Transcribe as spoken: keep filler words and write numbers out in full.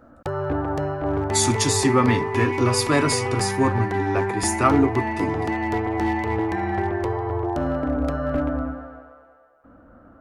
Successivamente la sfera si trasforma nella cristallo bottiglia.